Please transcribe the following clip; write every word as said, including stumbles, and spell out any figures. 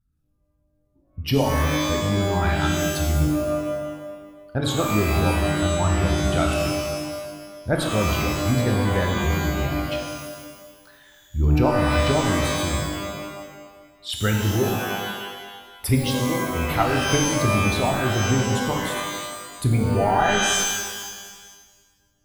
job that you and I are meant to do. And it's not your job and my job to judge me. That's God's job. He's going to do that in the image. Your job and my job is to spread the word, teach the word, encourage people to be disciples of Jesus Christ, to be wise,